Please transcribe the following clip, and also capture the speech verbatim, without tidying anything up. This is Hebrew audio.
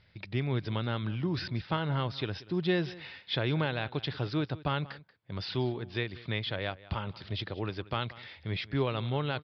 הקדימו את זמנם לוס מפאנהאוס של הסטוג'ז, שהיו מהלהקות שחזו את הפאנק, הם עשו את זה לפני שהיה פאנק, לפני שקראו לזה פאנק, הם השפיעו על המון להקות